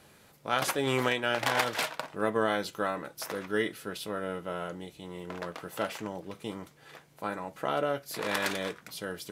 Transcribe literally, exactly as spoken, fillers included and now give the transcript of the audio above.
Last thing you might not have, rubberized grommets. They're great for sort of uh, making a more professional looking final product, and it serves